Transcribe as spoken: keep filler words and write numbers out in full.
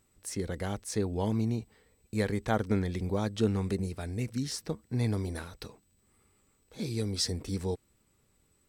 ragazze e uomini, il ritardo nel linguaggio non veniva né visto né nominato. E io mi sentivo